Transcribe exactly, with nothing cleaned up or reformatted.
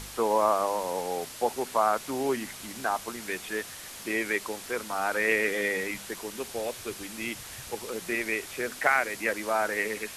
uh, poco fa tu, il, il Napoli invece deve confermare il secondo posto e quindi deve cercare di arrivare